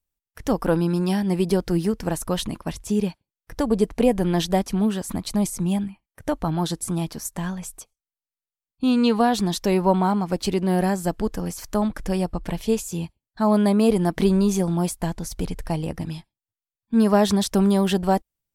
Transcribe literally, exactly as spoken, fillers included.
Кто, кроме меня, наведёт уют в роскошной квартире? Кто будет преданно ждать мужа с ночной смены? Кто поможет снять усталость? И не важно, что его мама в очередной раз запуталась в том, кто я по профессии, а он намеренно принизил мой статус перед коллегами. Не важно, что мне уже двадцать